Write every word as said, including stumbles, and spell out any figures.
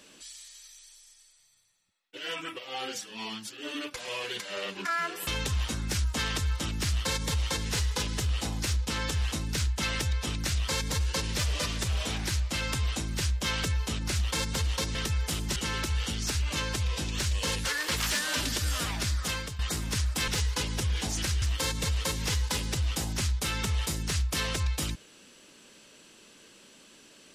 Everybody's going to the party, have a ball.